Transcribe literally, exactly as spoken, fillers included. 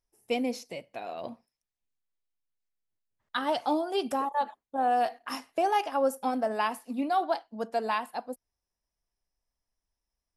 finished it though. I only got up the, I feel like I was on the last, you know what, with the last episode.